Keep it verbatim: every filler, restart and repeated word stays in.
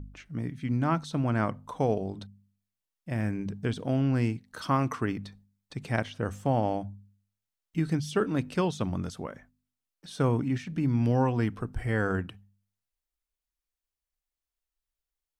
I mean, if you knock someone out cold and there's only concrete to catch their fall, you can certainly kill someone this way. So you should be morally prepared